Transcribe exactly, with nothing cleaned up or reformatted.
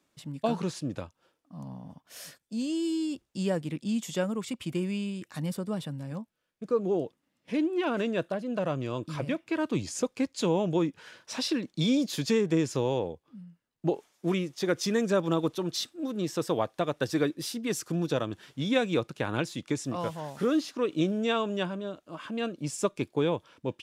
십니까? 아, 그렇습니다. 어, 이 이야기를 이 주장을 혹시 비대위 안에서도 하셨나요? 그러니까 뭐 했냐 안 했냐 따진다라면 예. 가볍게라도 있었겠죠. 뭐 사실 이 주제에 대해서 음. 뭐 우리 제가 진행자분하고 좀 친분이 있어서 왔다 갔다 제가 씨비에스 근무자라면 이 이야기 어떻게 안 할 수 있겠습니까? 어허. 그런 식으로 있냐 없냐 하면 하면 있었겠고요. 뭐